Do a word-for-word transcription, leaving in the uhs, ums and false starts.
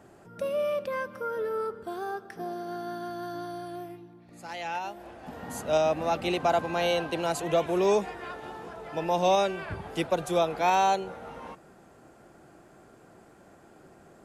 Tidak kulupakan. Saya uh, mewakili para pemain timnas U dua puluh memohon diperjuangkan